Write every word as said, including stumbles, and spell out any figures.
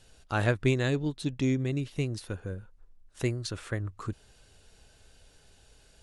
I have been able to do many things for her, things a friend could.